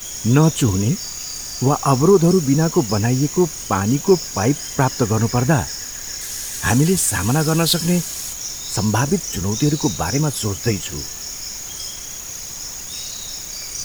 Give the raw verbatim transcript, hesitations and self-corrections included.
नचुहुने वा अवरोधहरू बिनाको बनाइएको पानीको पाइप प्राप्त गर्नुपर्दा हामीले सामना गर्न सक्ने सम्भावित चुनौतीहरूको बारेमा सोच्दैछु।